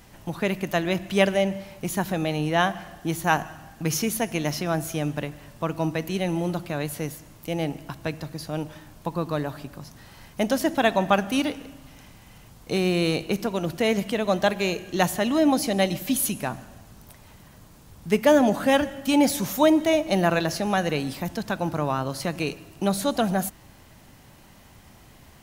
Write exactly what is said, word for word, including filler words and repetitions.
Mujeres que tal vez pierden esa feminidad y esa belleza que la llevan siempre por competir en mundos que a veces tienen aspectos que son poco ecológicos. Entonces, para compartir eh, esto con ustedes, les quiero contar que la salud emocional y física de cada mujer tiene su fuente en la relación madre-hija. Esto está comprobado. O sea que nosotros nacemos